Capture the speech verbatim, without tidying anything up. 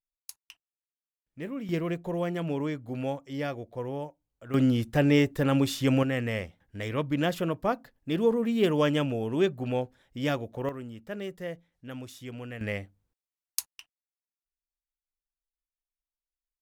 Nĩ rũriĩ rũrĩkũ rwa nyamũ rwĩ ngumo ya gũkorwo rũnyitanĩte na mũciĩ mũnene? Nairobi National Park nĩruo rũriĩ rwa nyamũ rwĩ ngumo ya gũkorwo rũnyitanĩte na mũciĩ mũnene.